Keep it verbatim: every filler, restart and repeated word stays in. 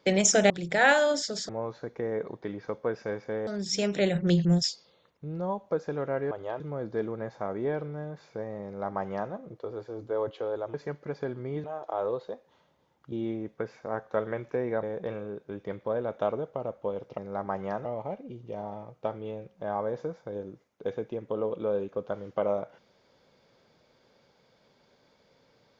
¿Tenés horarios complicados o Como sé que utilizo pues ese... son siempre los mismos? No, pues el horario mañana mismo es de lunes a viernes en la mañana, entonces es de ocho de la mañana, siempre es el mismo a doce y pues actualmente digamos el, el tiempo de la tarde para poder tra- en la mañana trabajar y ya también eh, a veces el- ese tiempo lo, lo dedico también para